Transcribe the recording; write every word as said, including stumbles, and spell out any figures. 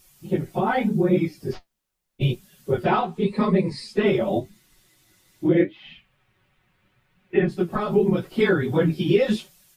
can find ways to see without becoming stale, which is the problem with Kerry. When he is